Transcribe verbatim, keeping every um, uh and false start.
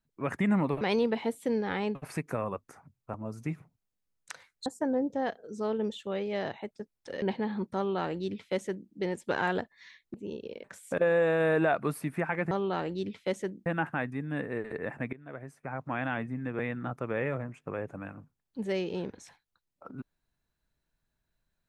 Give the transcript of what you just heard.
واخدين الموضوع مع اني بحس ان عادي. في سكة غلط. فاهم قصدي؟ حاسة ان انت ظالم شوية حتة ان احنا هنطلع جيل فاسد بنسبة اعلى. دي اكس. أه لا، بصي، في حاجات نطلع جيل فاسد. هنا احنا عايزين، آه، احنا جيلنا بحس في حاجات معينة عايزين نبين انها طبيعية وهي مش طبيعية تماما. زي ايه مثلا؟